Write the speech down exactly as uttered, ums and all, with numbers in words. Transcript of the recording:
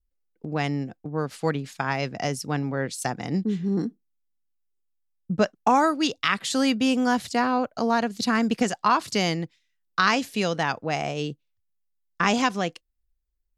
when we're forty-five as when we're seven. Mm-hmm. But are we actually being left out a lot of the time? Because often I feel that way. I have like